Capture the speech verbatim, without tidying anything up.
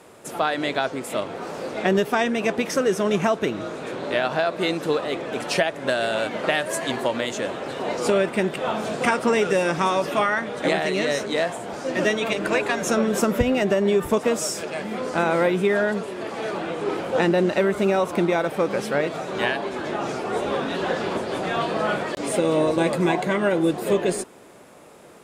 It's five megapixel. And the five megapixel is only helping? Yeah, helping to extract the depth information. So it can calculate the how far everything yeah, is? Yeah, yes. And then you can click on some something and then you focus uh, right here. And then everything else can be out of focus, right? Yeah. So like my camera would focus